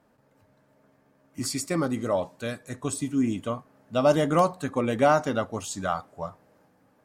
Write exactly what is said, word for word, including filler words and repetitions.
Il sistema di grotte è costituito da varie grotte collegate da corsi d'acqua.